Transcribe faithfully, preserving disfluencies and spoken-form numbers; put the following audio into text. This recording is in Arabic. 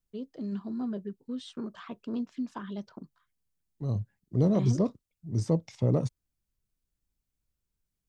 قريت ان هم ما بيبقوش متحكمين في انفعالاتهم. اه لا لا فاهم؟ بالظبط بالظبط فلا